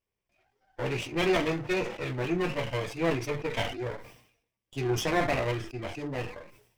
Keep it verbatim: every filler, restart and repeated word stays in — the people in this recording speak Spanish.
Originariamente, el molino pertenecía a Vicente Carrió, quien lo usaba para la destilación de alcohol.